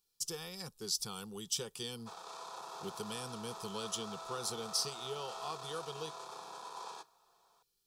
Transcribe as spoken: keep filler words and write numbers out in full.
Day. At this time, we check in with the man, the myth, the legend, the president, C E O of the Urban League.